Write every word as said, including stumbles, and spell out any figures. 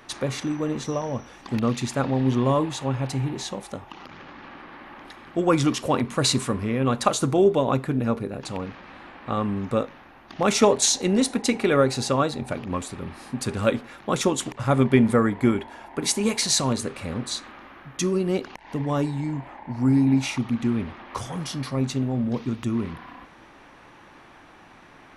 especially when it's lower. You'll notice that one was low, so I had to hit it softer. Always looks quite impressive from here, and I touched the ball, but I couldn't help it that time. Um, but my shots in this particular exercise, in fact most of them today, my shots haven't been very good. But it's the exercise that counts. Doing it the way you really should be doing. Concentrating on what you're doing.